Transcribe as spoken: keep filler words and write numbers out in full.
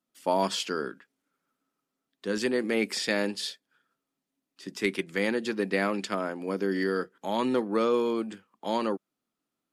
fostered. Doesn't it make sense to take advantage of the downtime, whether you're on the road, on a